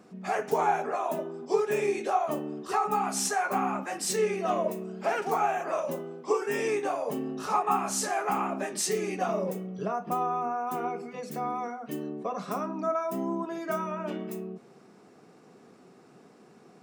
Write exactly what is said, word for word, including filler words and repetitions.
El pueblo unido jamás será vencido. El pueblo unido jamás será vencido. La patria está forjando la unidad.